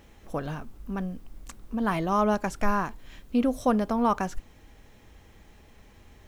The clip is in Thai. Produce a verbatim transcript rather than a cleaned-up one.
ผลแล้วครับมันมันหลายรอบแล้วกัสกานี่ทุกคนจะต้องรอกัส